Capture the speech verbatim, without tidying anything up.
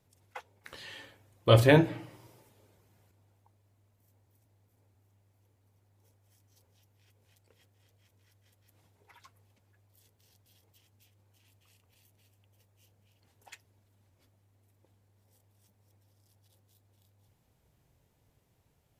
Left hand.